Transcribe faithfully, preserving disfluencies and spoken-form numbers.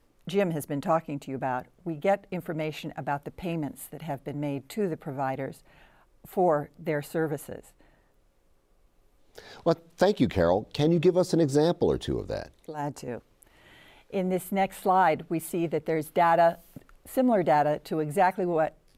Jim has been talking to you about, we get information about the payments that have been made to the providers for their services. Well, thank you, Carol. Can you give us an example or two of that? Glad to. In this next slide, we see that there's data, similar data to exactly what